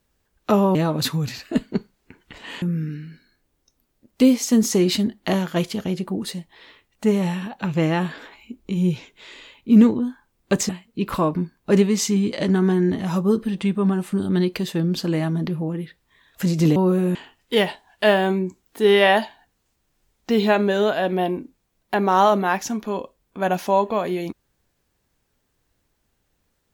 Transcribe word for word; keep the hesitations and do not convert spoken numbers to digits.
Og det er også hurtigt. Det Sensation er rigtig, rigtig god til, det er at være i, i nuet og til i kroppen. Og det vil sige, at når man er hoppet ud på det dybe, og man har fundet ud af, at man ikke kan svømme, så lærer man det hurtigt. Fordi det lærer. Øh... Ja, øhm, det er det her med, at man er meget opmærksom på, hvad der foregår i en.